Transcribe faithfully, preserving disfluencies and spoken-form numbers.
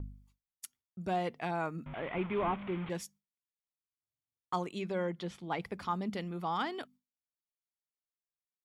but um, I, I do often just, I'll either just like the comment and move on,